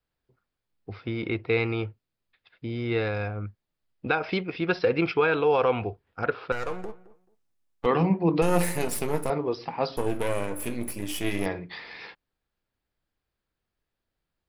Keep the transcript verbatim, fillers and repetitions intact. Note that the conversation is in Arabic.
وفي ايه تاني؟ في آه، لا، في في بس قديم شويه، اللي هو رامبو. عارف رامبو؟ رامبو ده سمعت عنه بس حاسه هيبقى فيلم كليشيه يعني.